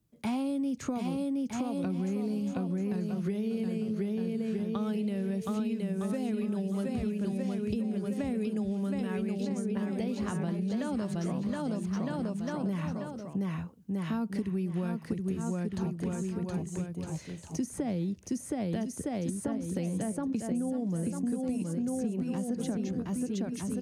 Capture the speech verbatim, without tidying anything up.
Any trouble, any trouble, oh really, oh really, oh really, really, I know a few I know very normal, very normal people with very normal marriages, and they have a lot of, a lot of, lot of, now, now, now, how could we work, could we work, we work to say, to say, that say something, something normal, is normal, seen as a judgment, as a judgment,